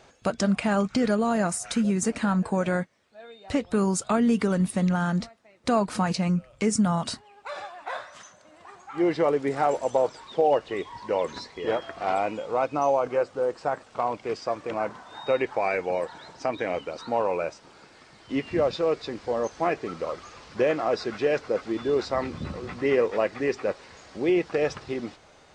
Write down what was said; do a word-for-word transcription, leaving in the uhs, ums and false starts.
but Dunkeld did allow us to use a camcorder. Pit bulls are legal in Finland. Dog fighting is not. Usually we have about forty dogs here, yep. And right now I guess the exact count is something like thirty-five or something like that, more or less. If you are searching for a fighting dog, then I suggest that we do some deal like this, that we test him